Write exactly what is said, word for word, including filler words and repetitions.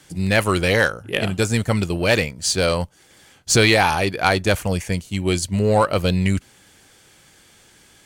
never there. Yeah. And it doesn't even come to the wedding. So, so yeah, I, I definitely think he was more of a new